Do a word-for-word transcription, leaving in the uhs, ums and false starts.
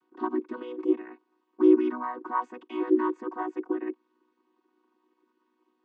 Public Domain Theater. We read aloud classic and not-so-classic literature.